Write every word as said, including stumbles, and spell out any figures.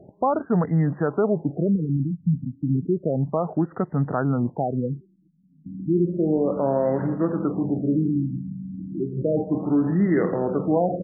Першими ініціативу підтримали медичні працівники Ка Ем Пе Хуська центральна лікарня. Вирішили організувати таку добровільну здачу крові, таку акцію.